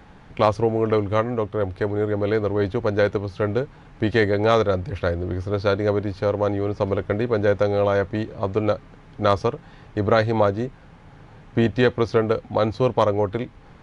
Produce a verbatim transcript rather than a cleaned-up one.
Class റൂമുകളുടെ ഉദ്ഘാടനം doctor M K Muneer M L A നിർവഹിച്ചു. Panchayat president P K Gangadharan അധ്യക്ഷനായിരുന്നു. വികസന standing committee chairman Yunus Ambalakkandi, panchayat അംഗങ്ങളായ P Abdul Nasar, Ibrahim Haji, P T A president Mansoor Parangottil,